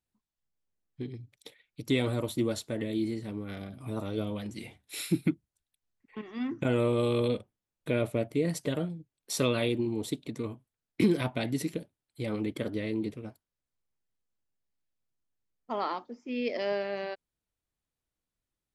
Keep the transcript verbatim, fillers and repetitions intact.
Mhm. Itu yang harus diwaspadai sih sama olahragawan sih. Mm-mm. Kalau Kak Fatia sekarang selain musik gitu, apa aja sih Kak yang dikerjain gitu kan? Kalau aku sih eh,